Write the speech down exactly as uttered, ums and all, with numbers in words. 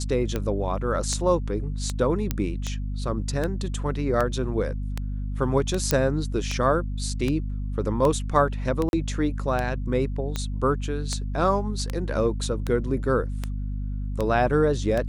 stage of the water a sloping, stony beach, some ten to twenty yards in width, from which ascends the sharp, steep, for the most part heavily tree-clad maples, birches, elms, and oaks of goodly girth, the latter as yet